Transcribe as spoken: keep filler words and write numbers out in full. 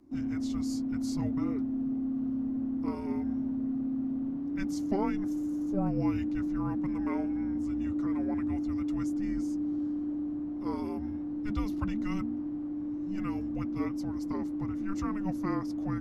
It's just, it's so bad. Um, it's fine for, like, if you're up in the mountains and you kind of want to go through the twisties. Um, it does pretty good, you know, with that sort of stuff. But if you're trying to go fast, quick,